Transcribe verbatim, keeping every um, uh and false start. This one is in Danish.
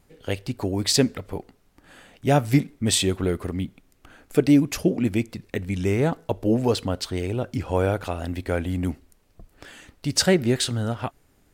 rigtig gode eksempler på. Jeg er vild med cirkulær økonomi, for det er utrolig vigtigt, at vi lærer at bruge vores materialer i højere grad, end vi gør lige nu. De tre virksomheder har